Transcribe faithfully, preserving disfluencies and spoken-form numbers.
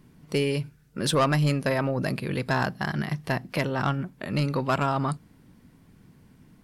miettii Suomen hintoja muutenkin ylipäätään, että kellä on niin kuin varaa